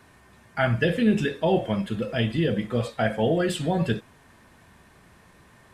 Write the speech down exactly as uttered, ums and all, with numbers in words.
I'm definitely open to the idea because I've always wanted